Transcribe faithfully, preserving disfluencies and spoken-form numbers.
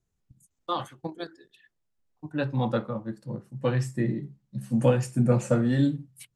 Non, je suis complète- je suis complètement d'accord avec toi. Il faut pas rester, il faut pas rester dans sa ville.